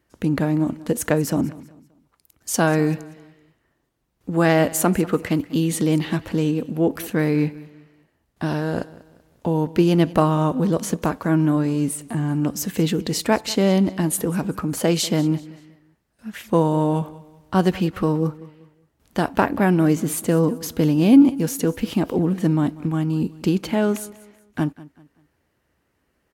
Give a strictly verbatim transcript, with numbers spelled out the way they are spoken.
been going on, that goes on. So where some people can easily and happily walk through uh, or be in a bar with lots of background noise and lots of visual distraction and still have a conversation, for other people, that background noise is still spilling in. You're still picking up all of the mi- minute details, and